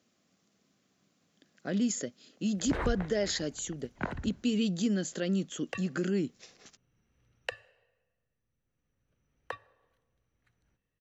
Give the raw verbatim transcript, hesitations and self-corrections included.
Алиса, иди подальше отсюда и перейди на страницу игры.